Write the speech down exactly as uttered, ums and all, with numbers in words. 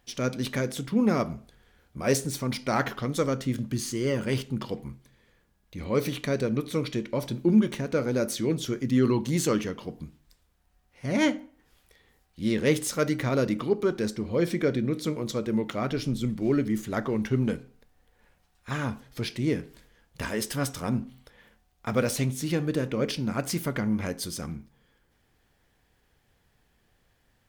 Staatlichkeit zu tun haben, meistens von stark konservativen bis sehr rechten Gruppen. Die Häufigkeit der Nutzung steht oft in umgekehrter Relation zur Ideologie solcher Gruppen. Hä? Je rechtsradikaler die Gruppe, desto häufiger die Nutzung unserer demokratischen Symbole wie Flagge und Hymne. Ah, verstehe. Da ist was dran. Aber das hängt sicher mit der deutschen Nazi-Vergangenheit zusammen.